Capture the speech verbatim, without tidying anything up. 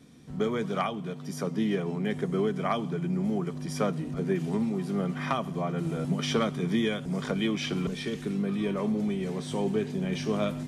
بوادر عودة اقتصادية، وهناك بوادر عودة للنمو الاقتصادي، هذا مهم ويلزمنا نحافظوا على المؤشرات هذه وما نخليوش المشاكل المالية العمومية والصعوبات اللي نعيشوها